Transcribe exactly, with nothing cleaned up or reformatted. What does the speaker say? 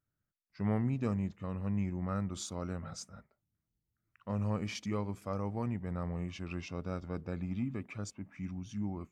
شما می‌دانید که آنها نیرومند و سالم هستند. آنها اشتیاق فراوانی به نمایش رشادت و دلیری و کسب پیروزی و